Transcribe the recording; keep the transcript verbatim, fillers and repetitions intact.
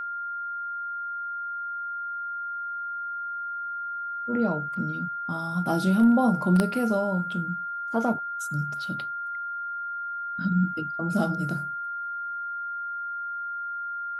코리아 오픈이요. 아, 나중에 한번 검색해서 좀 찾아보겠습니다, 저도. 네, 감사합니다.